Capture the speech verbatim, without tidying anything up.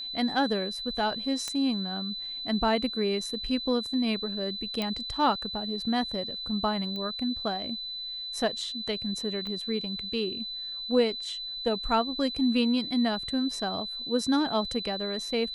and others without his seeing them, and by degrees the people of the neighborhood began to talk about his method of combining work and play, such they considered his reading to be, which, though probably convenient enough to himself, was not altogether a safe